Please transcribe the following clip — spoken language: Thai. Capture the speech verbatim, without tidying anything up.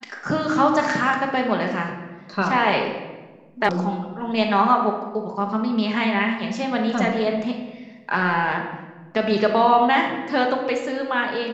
คือเขาจะค้ากันไปหมดเลยค่ะใช่ค่ะแบอืบของโรงมเรียนน้องอ่ะอุปอุปกรณ์เขาไม่มีให้นะอย่างเช่นวันนี้จะเรียค่ะนเทอ่ากระบี่กระบองนะเธอต้องไปซื้อมาเอง